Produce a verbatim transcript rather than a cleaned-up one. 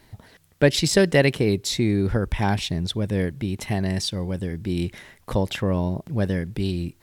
But she's so dedicated to her passions, whether it be tennis or whether it be cultural, whether it be